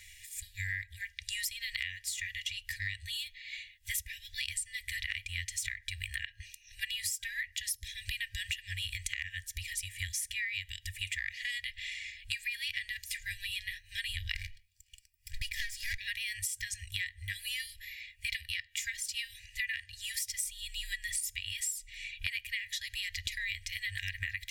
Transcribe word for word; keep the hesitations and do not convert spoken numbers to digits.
for you're using an ad strategy currently, this probably isn't a good idea to start doing that. When you start just pumping a bunch of money into ads because you feel scary about the future ahead, you really end up throwing money away. Because your audience doesn't yet know you, they don't yet trust you, they're not used to seeing you in this space, and it can actually be a deterrent in an automatic